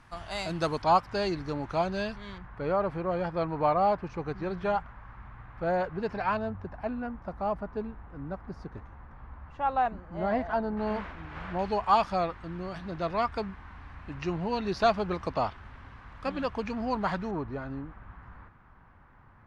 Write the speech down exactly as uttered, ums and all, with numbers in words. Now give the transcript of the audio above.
ايه. عنده بطاقته يلقى مكانه فيعرف يروح يحضر المباراه وش وقت يرجع. فبدأت العالم تتعلم ثقافه النقل السككي. ان شاء الله. ناهيك عن انه موضوع اخر انه احنا بدنا نراقب الجمهور اللي يسافر بالقطار. قبل اكو جمهور محدود يعني